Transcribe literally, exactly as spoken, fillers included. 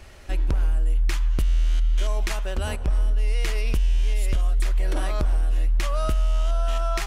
Like Miley, don't pop it like Miley. Start talking like Miley.